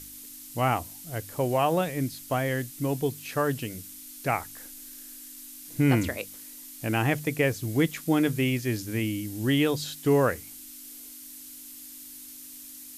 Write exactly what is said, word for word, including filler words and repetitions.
Wow, a koala-inspired mobile charging dock. Hmm. That's right. And I have to guess which one of these is the real story.